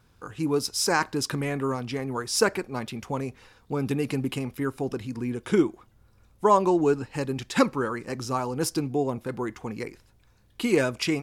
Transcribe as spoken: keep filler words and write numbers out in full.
He was sacked as commander on January second, nineteen twenty, when Denikin became fearful that he'd lead a coup. Wrangel would head into temporary exile in Istanbul on February twenty-eighth. Kiev changed